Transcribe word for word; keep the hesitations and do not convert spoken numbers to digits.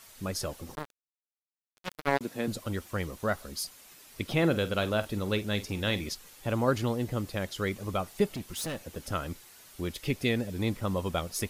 myself included. It all depends on your frame of reference. The Canada that I left in the late nineteen nineties had a marginal income tax rate of about fifty percent at the time, which kicked in at an income of about sixty